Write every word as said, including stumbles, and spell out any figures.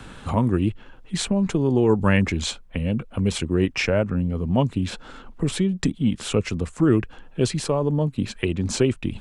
Hungry, he swung to the lower branches, and, amidst a great chattering of the monkeys, proceeded to eat such of the fruit as he saw the monkeys ate in safety.